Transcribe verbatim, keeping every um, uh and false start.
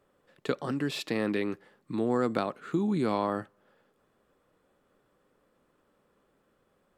to understanding more about who we are,